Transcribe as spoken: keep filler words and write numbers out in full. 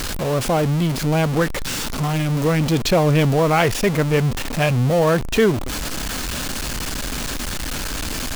So if I meet Lambwick, I am going to tell him what I think of him, and more too.